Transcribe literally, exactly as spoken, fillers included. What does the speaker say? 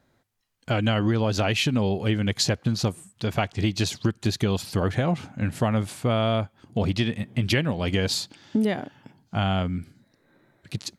uh, no realization or even acceptance of the fact that he just ripped this girl's throat out in front of, uh, well, he did it in, in general, I guess. Yeah. Um, it's,